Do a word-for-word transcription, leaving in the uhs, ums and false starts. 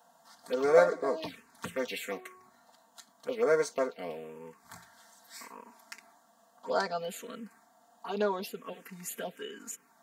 It will never. Oh, it's going to shrink. It will never spell. Oh. Lag on this one. I know where some O P stuff is.